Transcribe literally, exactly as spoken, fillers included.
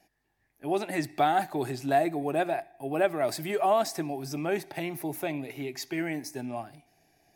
It wasn't his back or his leg or whatever or whatever else. If you asked him what was the most painful thing that he experienced in life,